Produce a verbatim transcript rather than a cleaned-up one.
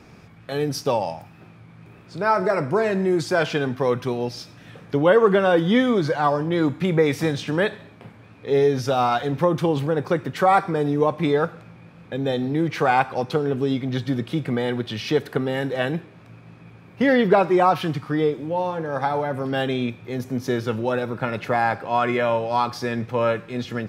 and install. So now I've got a brand new session in Pro Tools. The way we're gonna use our new P-Bass instrument is uh, in Pro Tools, we're gonna click the track menu up here and then new track. Alternatively, you can just do the key command, which is Shift Command N. Here you've got the option to create one or however many instances of whatever kind of track, audio, aux input, instrument